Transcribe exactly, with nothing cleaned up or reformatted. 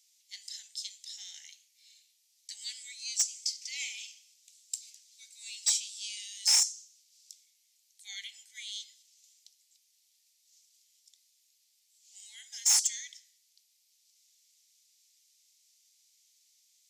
and pumpkin pie. The one we're using today, we're going to use garden green, more mustard,